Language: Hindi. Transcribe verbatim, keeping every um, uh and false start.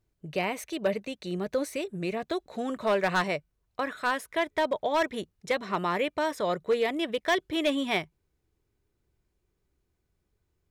गैस की बढ़ती कीमतों से मेरा तो ख़ून खौल रहा है और ख़ासकर तब और भी जब हमारे पास और कोई अन्य विकल्प भी नहीं है।